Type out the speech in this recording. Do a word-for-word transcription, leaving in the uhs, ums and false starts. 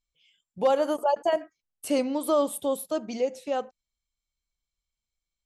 Bu arada zaten Temmuz Ağustos'ta bilet fiyatları